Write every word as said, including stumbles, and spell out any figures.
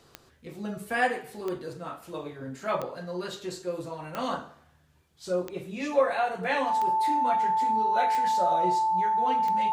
If lymphatic fluid does not flow, you're in trouble. And the list just goes on and on. So if you are out of balance with too much or too little exercise, you're going to make